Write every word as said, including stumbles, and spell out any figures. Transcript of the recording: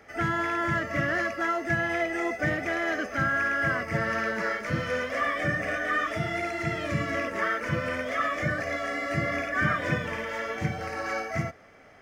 Saca, Salgueiro, pega, ressaca.